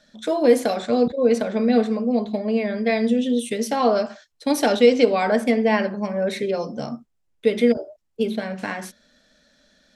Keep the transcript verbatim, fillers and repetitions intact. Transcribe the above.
周围小时候，周围小时候没有什么跟我同龄人，但是就是学校的，从小学一起玩到现在的朋友是有的。对，这种可以算发小。